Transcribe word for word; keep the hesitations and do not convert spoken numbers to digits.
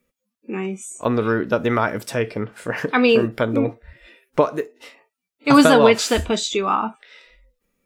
Nice. On the route that they might have taken for, I mean, from Pendle. But th- it I was a witch off. that pushed you off.